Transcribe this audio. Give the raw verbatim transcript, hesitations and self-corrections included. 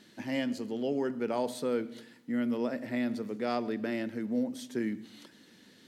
the hands of the Lord, but also you're in the hands of a godly man who wants to